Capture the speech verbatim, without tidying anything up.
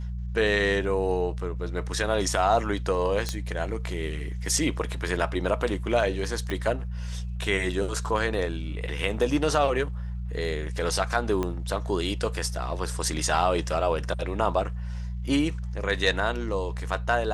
Pero, pero pues me puse a analizarlo y todo eso y créanlo que, que sí, porque pues en la primera película ellos explican que ellos cogen el, el gen del dinosaurio, eh, que lo sacan de un zancudito que estaba pues fosilizado y toda la vuelta en un ámbar y rellenan lo que falta de la